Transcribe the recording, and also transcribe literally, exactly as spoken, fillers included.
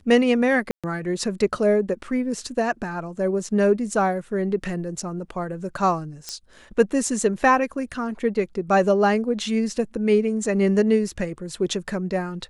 Many American writers have declared that previous to that battle there was no desire for independence on the part of the colonists, but this is emphatically contradicted by the language used at the meetings and in the newspapers which have come down to